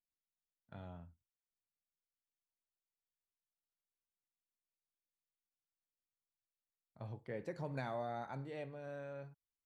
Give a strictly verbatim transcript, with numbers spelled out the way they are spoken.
À, ok, chắc hôm nào à, anh với em ờ,